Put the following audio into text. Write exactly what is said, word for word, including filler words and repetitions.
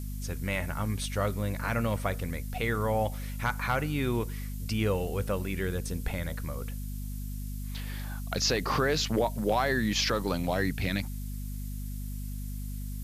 said, man, I'm struggling. I don't know if I can make payroll. How, how do you deal with a leader that's in panic mode? I'd say, Chris, wh- why are you struggling? Why are you panicking?